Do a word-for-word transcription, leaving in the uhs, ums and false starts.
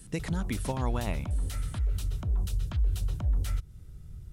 They cannot be far away.